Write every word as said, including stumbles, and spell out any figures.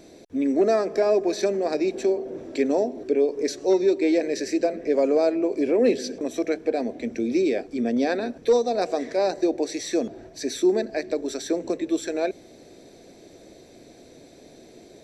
Ninguna bancada de oposición nos ha dicho que no, pero es obvio que ellas necesitan evaluarlo y reunirse. Nosotros esperamos que entre hoy día y mañana todas las bancadas de oposición se sumen a esta acusación constitucional.